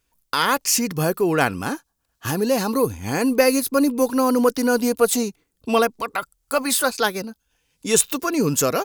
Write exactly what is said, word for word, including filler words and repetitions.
आठ सिट भएको उडानमा हामीलाई हाम्रो ह्यान्ड ब्यागेज पनि बोक्न अनुमति नदिएपछि मलाई पटक्क विश्वास लागेन। यस्तो पनि हुन्छ र?